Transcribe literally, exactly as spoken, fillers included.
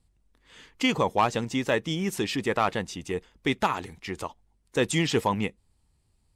这款滑翔机在第一次世界大战期间被大量制造，在军事方面